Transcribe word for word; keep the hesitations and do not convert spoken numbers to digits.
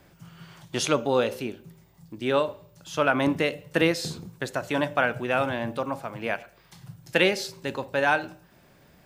Yo se lo puedo decir, dio solamente tres prestaciones para el cuidado en el entorno familiar. Tres de Cospedal